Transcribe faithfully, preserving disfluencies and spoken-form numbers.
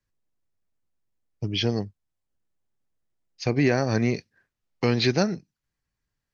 Tabii canım. Tabii ya, hani önceden